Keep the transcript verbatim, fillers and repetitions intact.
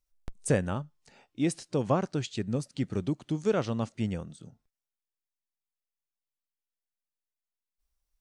Cena jest to wartość jednostki produktu wyrażona w pieniądzu.